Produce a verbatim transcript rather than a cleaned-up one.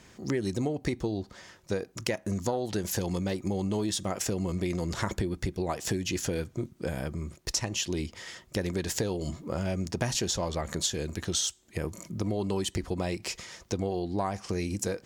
really, the more people that get involved in film and make more noise about film and being unhappy with people like Fuji for um, potentially getting rid of film, um, the better as far as I'm concerned, because you know, the more noise people make, the more likely that